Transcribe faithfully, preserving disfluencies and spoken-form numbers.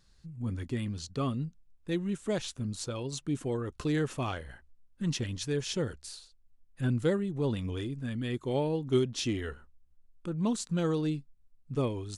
When the game is done, they refresh themselves before a clear fire and change their shirts, and very willingly they make all good cheer, but most merrily those